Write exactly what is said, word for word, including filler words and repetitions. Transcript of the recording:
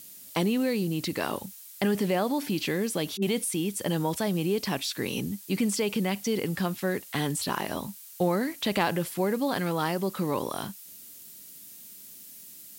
anywhere you need to go. And with available features like heated seats and a multimedia touchscreen, you can stay connected in comfort and style. Or check out an affordable and reliable Corolla.